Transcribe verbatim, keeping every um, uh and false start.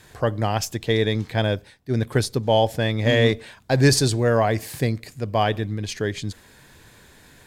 prognosticating, kind of doing the crystal ball thing. Hey, mm-hmm. this is where I think the Biden administration's